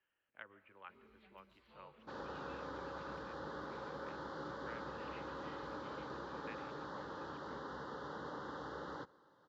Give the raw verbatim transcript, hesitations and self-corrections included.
Aboriginal activists like yourself.